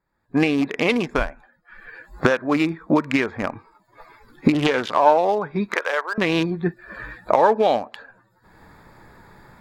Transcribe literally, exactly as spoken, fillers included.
need anything that we would give him. He has all he could ever need or want